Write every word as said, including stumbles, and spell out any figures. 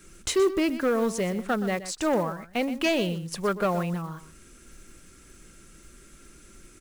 two big girls in from next door, and games were going on.